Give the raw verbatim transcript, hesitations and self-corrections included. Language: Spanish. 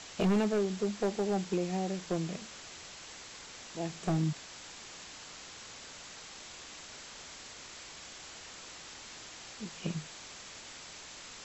Es una pregunta un poco compleja de responder. Bastante. Bien.